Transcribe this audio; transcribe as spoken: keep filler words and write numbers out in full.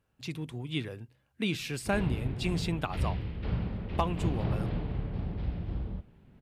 基督徒一人历时三年精心打造，帮助我们